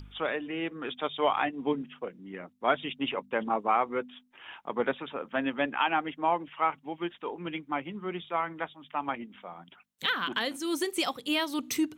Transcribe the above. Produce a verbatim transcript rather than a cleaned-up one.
zu erleben, ist das so ein Wunsch von mir. Weiß ich nicht, ob der mal wahr wird. Aber das ist, wenn, wenn einer mich morgen fragt, wo willst du unbedingt mal hin, würde ich sagen, lass uns da mal hinfahren. Ah, also sind Sie auch eher so Typ